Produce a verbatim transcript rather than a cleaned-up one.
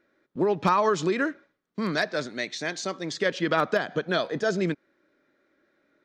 World powers leader? Hmm, that doesn't make sense. Something sketchy about that. But no, it doesn't even